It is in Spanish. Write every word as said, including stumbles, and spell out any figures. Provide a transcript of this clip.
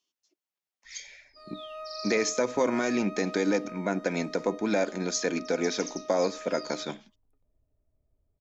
De esta forma, el intento de levantamiento popular en los territorios ocupados fracasó.